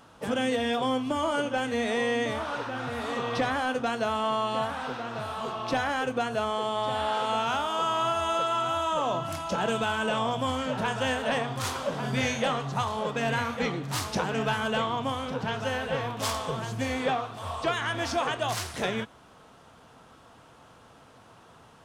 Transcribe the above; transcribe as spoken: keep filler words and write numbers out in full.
سفره ام البنین کربلا کربلا کربلا منتظره بیا تا برم بی کربلا منتظره ماست بیا جای همه شهدا خیلی